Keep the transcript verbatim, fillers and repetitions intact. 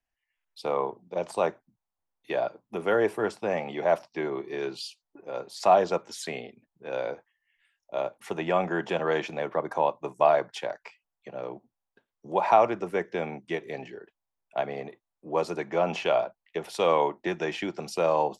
So that's like, yeah, the very first thing you have to do is uh, size up the scene. Uh, uh, for the younger generation, they would probably call it the vibe check. You know, wh- how did the victim get injured? I mean, was it a gunshot? If so, did they shoot themselves?